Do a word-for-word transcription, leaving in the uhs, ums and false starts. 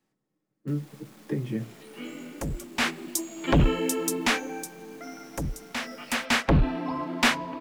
Hum, entendi.